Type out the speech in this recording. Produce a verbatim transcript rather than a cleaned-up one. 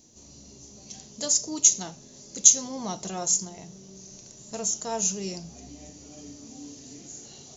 Да скучно. Почему матрасные? Расскажи.